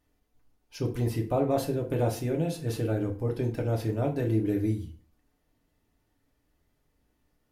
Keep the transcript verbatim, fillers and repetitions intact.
Su principal base de operaciones es el Aeropuerto Internacional de Libreville.